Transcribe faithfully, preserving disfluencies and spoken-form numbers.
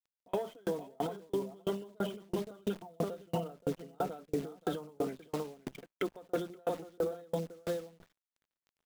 অবশ্যই বন্ধু, আমাদের তরুণ প্রজন্মকে আসলে বুঝতে হবে ক্ষমতার জন্য রাজনীতি না, রাজনীতি হচ্ছে জনগণের জন্য। একটু কথা যদি কথা বলতে পারে এবং